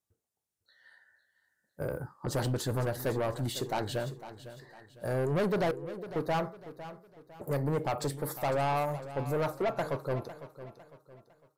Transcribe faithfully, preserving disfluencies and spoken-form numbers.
chociażby czerwone R T G oczywiście także. No i dodaję, płyta, jakby nie patrzeć, powstała po dwunastu latach, odkąd